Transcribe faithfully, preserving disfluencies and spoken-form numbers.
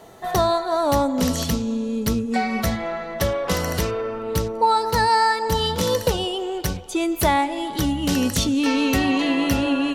放弃。我和你并肩在一起。